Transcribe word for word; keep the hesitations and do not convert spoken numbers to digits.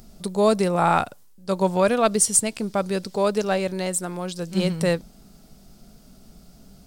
odgodila, dogovorila bi se s nekim pa bi odgodila jer ne znam, možda dijete mm-hmm.